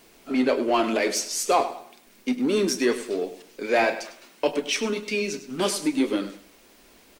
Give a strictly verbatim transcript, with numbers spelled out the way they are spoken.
mean that one life stop. It means, therefore, that opportunities must be given